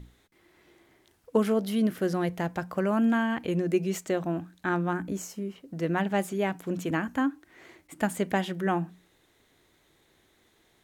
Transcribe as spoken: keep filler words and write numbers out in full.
Aujourd'hui, nous faisons étape à Colonna et nous dégusterons un vin issu de Malvasia Puntinata. C'est un cépage blanc